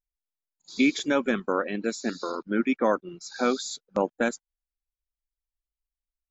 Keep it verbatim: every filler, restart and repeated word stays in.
Each November and December, Moody Gardens hosts the festival.